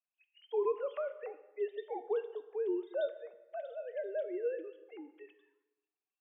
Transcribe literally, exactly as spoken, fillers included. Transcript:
Por otra parte, este compuesto puede usarse para alargar la vida de los tintes.